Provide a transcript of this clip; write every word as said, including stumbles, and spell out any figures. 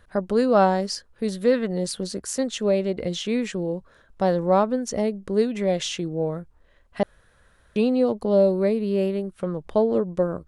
Her blue eyes, whose vividness was accentuated as usual by the robin's egg blue dress she wore, had a genial glow radiating from the polar berg.